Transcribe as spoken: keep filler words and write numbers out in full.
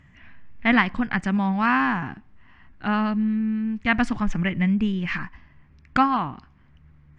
หลายๆคนอาจจะมองว่าการประสบความสำเร็จนั้นดีค่ะก็